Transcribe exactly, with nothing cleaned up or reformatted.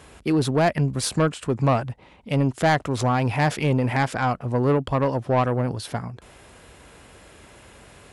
It was wet and besmirched with mud, and in fact was lying half in and half out of a little puddle of water when it was found.